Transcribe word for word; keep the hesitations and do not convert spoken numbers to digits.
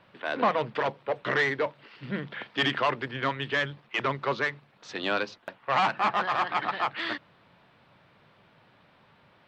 Vada. Ma non troppo, credo. Ti ricordi di Don Miguel e Don Cosè? Signores.